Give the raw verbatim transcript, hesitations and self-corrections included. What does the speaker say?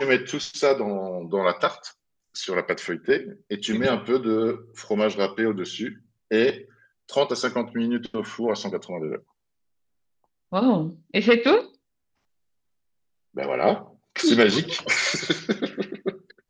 mets tout ça dans, dans la tarte, sur la pâte feuilletée, et tu mets un peu de fromage râpé au-dessus, et trente à cinquante minutes au four à cent quatre-vingts degrés. Wow. Et c'est tout? Ben voilà, c'est magique.